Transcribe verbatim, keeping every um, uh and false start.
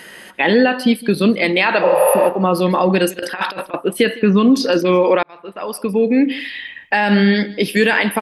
relativ gesund ernährt, aber auch immer so im Auge des Betrachters, was ist jetzt gesund, also oder was ist ausgewogen. Ähm, ich würde einfach